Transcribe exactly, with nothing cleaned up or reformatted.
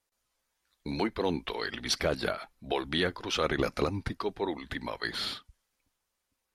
Muy pronto el "Vizcaya" volvía a cruzar el Atlántico por última vez.